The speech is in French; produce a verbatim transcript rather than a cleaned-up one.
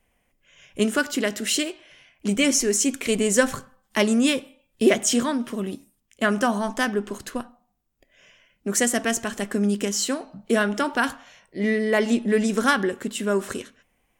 Et une fois que tu l'as touché, l'idée c'est aussi de créer des offres alignées et attirantes pour lui, et en même temps rentables pour toi. Donc ça, ça passe par ta communication et en même temps par la li- le livrable que tu vas offrir.